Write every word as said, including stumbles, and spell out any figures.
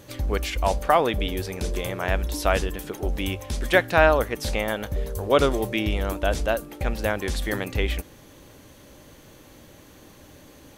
which I'll probably be using in the game. I haven't decided if it will be projectile or hit scan or what it will be. You know, that that comes down to experimentation.